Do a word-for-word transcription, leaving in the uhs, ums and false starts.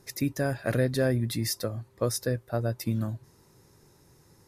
Elektita reĝa juĝisto, poste palatino.